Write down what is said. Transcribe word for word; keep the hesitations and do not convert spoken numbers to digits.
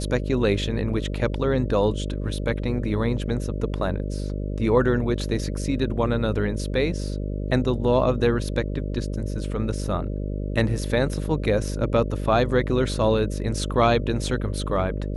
speculation in which Kepler indulged respecting the arrangements of the planets, the order in which they succeeded one another in space, and the law of their respective distances from the Sun, and his fanciful guess about the five regular solids inscribed and circumscribed,